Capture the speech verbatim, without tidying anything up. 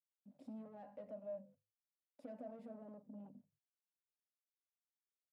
que eu, eu tava, que eu tava jogando com.